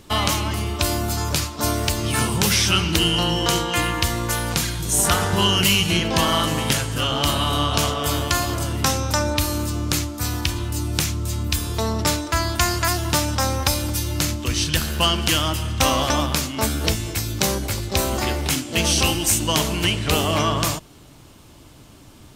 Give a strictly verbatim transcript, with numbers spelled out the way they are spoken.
Już mój zapomnij pamiętaj. Той шлях пам'ятай, яким ти йшов у славний край.